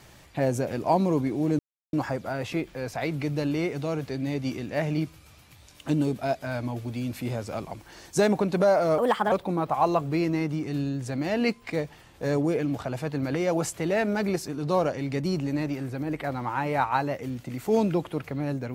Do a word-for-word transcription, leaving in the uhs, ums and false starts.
هذا الامر، وبيقول انه هيبقى شيء سعيد جدا لاداره النادي الاهلي انه يبقى موجودين في هذا الامر. زي ما كنت بقى اقول لحضراتكم ما يتعلق بنادي الزمالك والمخالفات الماليه واستلام مجلس الاداره الجديد لنادي الزمالك، انا معايا على التليفون دكتور كمال درويش